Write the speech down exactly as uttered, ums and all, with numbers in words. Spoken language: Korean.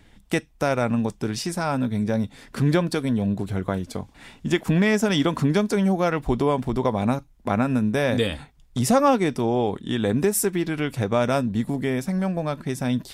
있겠다라는 것들을 시사하는 굉장히 긍정적인 연구 결과이죠. 이제 국내에서는 이런 긍정적인 효과를 보도한 보도가 많았, 많았는데 네. 이상하게도 이 렘데스비르를 개발한 미국의 생명공학 회사인